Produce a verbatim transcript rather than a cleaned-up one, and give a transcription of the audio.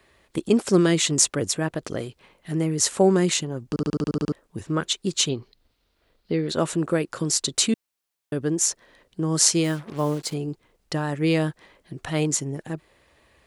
The inflammation spreads rapidly, and there is formation of blood with much itching. There is often great constitutional disturbance, nausea, vomiting, diarrhea, and pains in the abdomen.